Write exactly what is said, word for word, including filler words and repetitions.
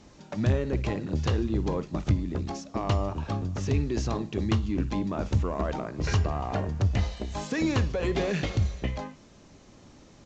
Man, I cannot tell you what my feelings are. Sing this song to me, you'll be my Fräulein star. Sing it, baby!